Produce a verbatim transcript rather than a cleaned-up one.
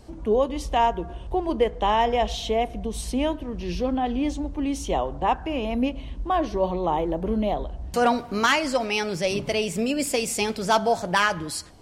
todo o estado, como detalha a chefe do Centro de Jornalismo Policial da P M, Major Laila Brunella. Foram mais ou menos aí três mil e seiscentos abordados